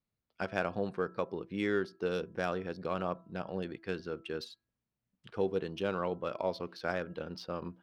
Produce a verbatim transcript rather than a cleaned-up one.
I've had a home for a couple of years. The value has gone up not only because of just COVID in general, but also because I have done some